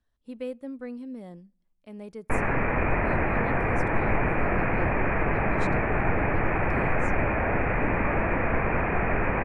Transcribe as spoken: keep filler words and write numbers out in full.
He bade them bring him in, and they did so, whereupon he kissed ground before Gawain, and wished him honor and length of days.